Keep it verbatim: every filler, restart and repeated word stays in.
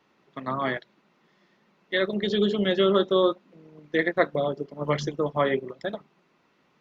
তো না হয় আর কি। এরকম কিছু কিছু মেজর হয়তো দেখে থাকবা, হয়তো তোমার ভার্সিটিতেও হয় এগুলো, তাই না?